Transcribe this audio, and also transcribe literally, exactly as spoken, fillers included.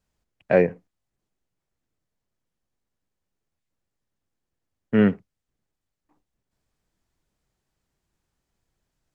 ايوه. امم.